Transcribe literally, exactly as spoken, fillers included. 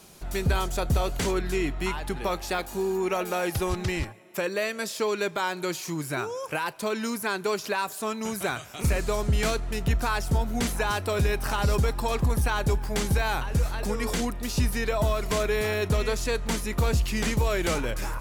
میدم شتات کلی بیگ تو پاک شکور all eyes on me فلیم شعله بند و شوزم رد تا لوزن داشت لفظ و نوزن صدا میاد میگی پشمام هوزه تالت خرابه کال کن صد و پونزه کنی خورد میشی زیر آرواره داداشت موزیکاش کیری وایراله